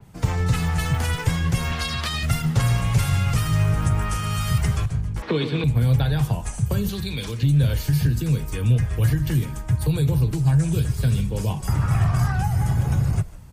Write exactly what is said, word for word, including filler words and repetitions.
各位听众朋友，大家好，欢迎收听美国之音的时事经纬节目，我是志远，从美国首都华盛顿向您播报。